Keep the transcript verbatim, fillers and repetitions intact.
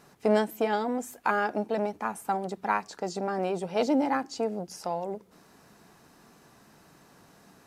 Financiamos a implementação de práticas de manejo regenerativo do solo.